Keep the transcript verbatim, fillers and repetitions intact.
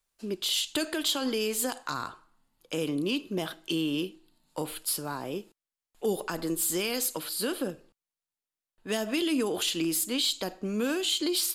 Mit Stöckelscher lese a. El niet mehr e of zwei, or adens ses of süve. Wer wille jo auch schließlich, dat möglichst